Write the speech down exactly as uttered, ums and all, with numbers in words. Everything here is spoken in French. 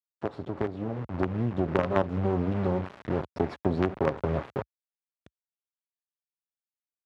Pour cette occasion, des bustes de Bernardino Luino furent exposés pour la première fois.